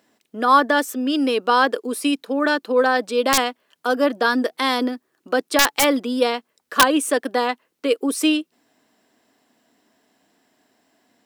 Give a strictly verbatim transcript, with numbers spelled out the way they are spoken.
नौ दस म्हीने बाद उसी थोह्ड़ा थोह्ड़ा जेह्ड़ा ऐ अगर दंद हैन बच्चा हैल्दी ऐ खाई सकदा ऐ ते उसी